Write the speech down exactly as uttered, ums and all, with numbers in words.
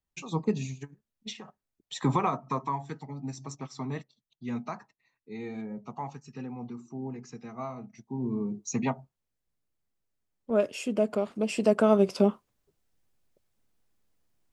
choses auxquelles je je vais réfléchir. Puisque voilà, tu as, en fait ton espace personnel qui, qui est intact et euh, t'as pas en fait cet élément de foule, et cetera. Du coup, euh, c'est bien. Ouais, je suis d'accord. Bah, je suis d'accord avec toi.